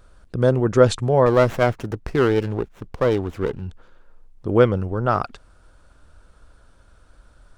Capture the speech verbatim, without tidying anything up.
The men were dressed more or less after the period in which the play was written. The women were not.